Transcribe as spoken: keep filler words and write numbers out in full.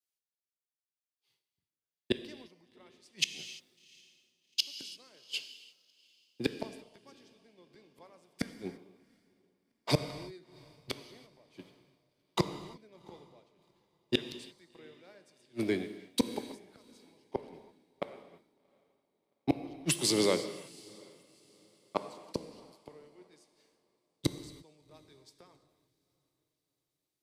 Яке може бути краще свідчення? Що ти знаєш? Як пастор, ти бачиш людину один-два рази в тиждень. А коли дружина бачить, коли люди навколо бачать, як Дух Святий проявляється в цій людині, то посміхатися може кожен. Може пустку зав'язати. А хто може проявитись, Духу Святому дати ось там,